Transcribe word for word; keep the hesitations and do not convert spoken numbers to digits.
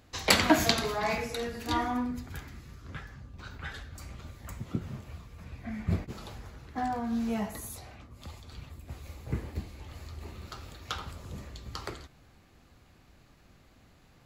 The rice is done. Um, yes.